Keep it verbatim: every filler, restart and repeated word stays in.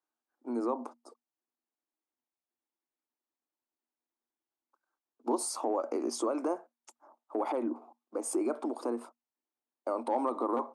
نظبط. بص، هو السؤال ده هو حلو بس اجابته مختلفه. يعني انت عمرك جربت